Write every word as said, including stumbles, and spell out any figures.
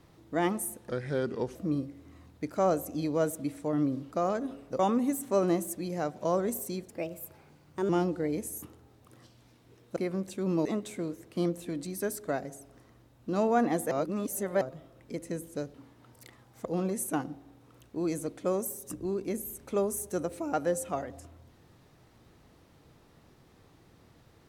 ranks ahead of me, because he was before me. God, from his fullness we have all received grace, and among grace, given through Moses in truth, came through Jesus Christ. No one has ever served God. It is the only Son, who is, a close, who is close to the Father's heart.